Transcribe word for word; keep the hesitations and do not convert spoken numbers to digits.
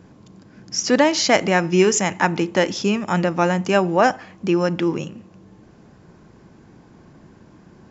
Students shared their views and updated him on the volunteer work they were doing.